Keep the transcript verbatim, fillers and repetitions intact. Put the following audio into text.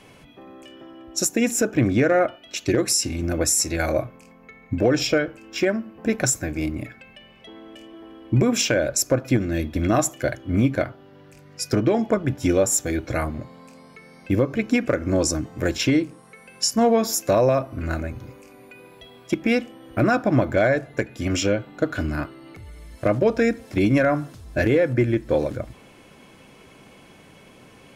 состоится премьера четырехсерийного сериала «Больше, чем прикосновение». Бывшая спортивная гимнастка Ника с трудом победила свою травму и, вопреки прогнозам врачей, снова встала на ноги. Теперь она помогает таким же, как она. Работает тренером-реабилитологом.